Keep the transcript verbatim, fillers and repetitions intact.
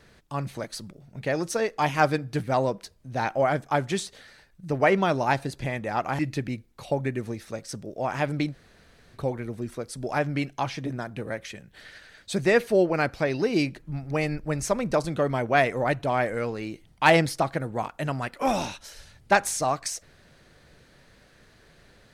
unflexible. Okay, let's say I haven't developed that, or I've I've just, the way my life has panned out, I need to be cognitively flexible, or I haven't been cognitively flexible. I haven't been ushered in that direction. So therefore, when I play League, when when something doesn't go my way or I die early, I am stuck in a rut, and I'm like, oh, that sucks.